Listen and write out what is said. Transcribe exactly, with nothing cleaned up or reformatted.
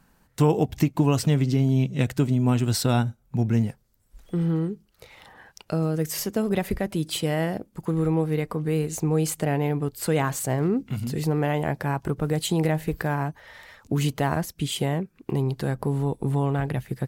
tvou optiku vlastně vidění, jak to vnímáš ve své bublině. Mm-hmm. Uh, tak co se toho grafika týče, pokud budu mluvit jakoby z mojí strany, nebo co já jsem, mm-hmm. což znamená nějaká propagační grafika, užitá spíše, není to jako vo, volná grafika,